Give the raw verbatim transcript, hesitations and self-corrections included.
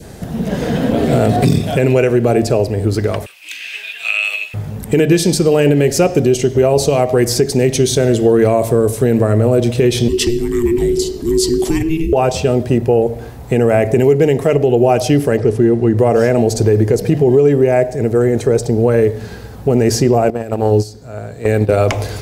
uh, and what everybody tells me who's a golfer. In addition to the land that makes up the district, we also operate six nature centers where we offer free environmental education. Children and adults, watch young people interact, and it would have been incredible to watch you, frankly, if we, we brought our animals today, because people really react in a very interesting way when they see live animals, uh, and uh,